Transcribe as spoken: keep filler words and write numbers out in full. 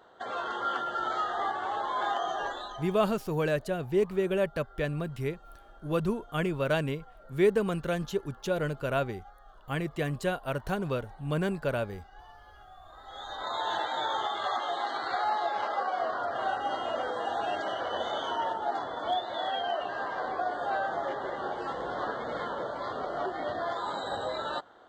विवाह सोहळ्याच्या वेगवेगळ्या टप्प्यांमध्ये वधू आणि वराने वेदमंत्रांचे उच्चारण करावे आणि त्यांच्या अर्थांवर मनन करावे.